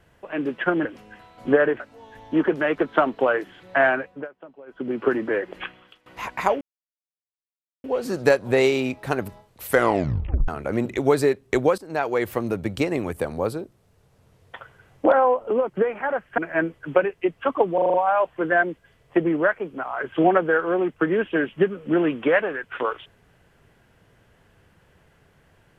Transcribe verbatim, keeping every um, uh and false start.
and determine that if you could make it someplace, and that someplace would be pretty big. How was it that they kind of found? I mean, was it? It wasn't that way from the beginning with them, was it? Well, look, they had a, and but it, it took a while for them to be recognized. One of their early producers didn't really get it at first.